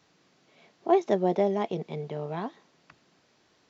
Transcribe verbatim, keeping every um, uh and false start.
what is the weather like in andorra